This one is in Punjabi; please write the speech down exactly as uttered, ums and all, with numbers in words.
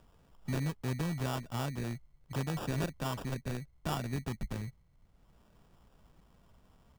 ਮੈਨੂੰ ਉਦੋਂ ਯਾਦ ਆ ਗਏ ਜਦੋਂ ਸ਼ਹਿਰ ਕਾਫੀਅਤ ਧਾਰ ਵਿੱਚ ਟੁੱਟ ਪਏ।